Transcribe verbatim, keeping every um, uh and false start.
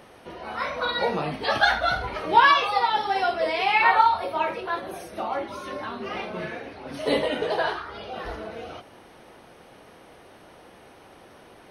Oh my. Why is it all the way over there? I don't, if our team has the star, just should count it.